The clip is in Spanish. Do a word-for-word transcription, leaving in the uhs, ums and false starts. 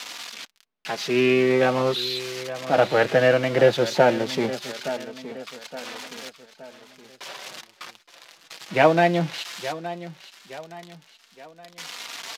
Así, digamos, para poder tener un ingreso estable, sí. Ya un año, ya un año, ya un año, ya un año.